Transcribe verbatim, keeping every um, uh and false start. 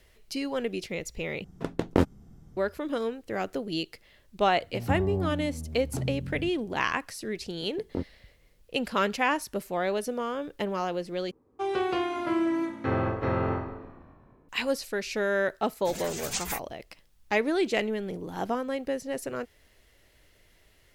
do want to be transparent. Work from home throughout the week, but if I'm being honest, it's a pretty lax routine. In contrast, before I was a mom and while I was really, I was for sure a full-blown workaholic. I really genuinely love online business and on.